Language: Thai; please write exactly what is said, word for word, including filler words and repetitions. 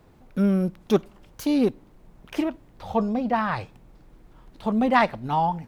จุดที่คิดว่าทนไม่ได้ทนไม่ได้กับน้อง